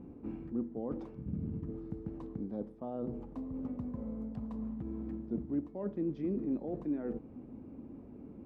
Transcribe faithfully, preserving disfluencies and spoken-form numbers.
report. In that file, the report engine in OpenAir